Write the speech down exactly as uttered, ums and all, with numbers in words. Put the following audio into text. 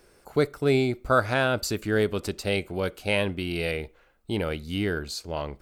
quickly, perhaps, if you're able to take what can be a, you know, a years long